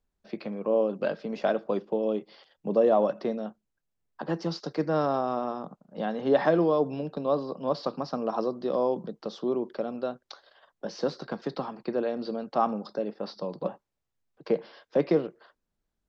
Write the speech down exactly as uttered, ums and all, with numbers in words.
في كاميرات بقى، في مش عارف واي فاي، مضيع وقتنا، حاجات يا اسطى كده. يعني هي حلوة وممكن نوث- نوثق مثلا اللحظات دي اه بالتصوير والكلام ده. بس يا اسطى كان في طعم كده الأيام زمان، طعم مختلف يا اسطى والله. فاكر فاكر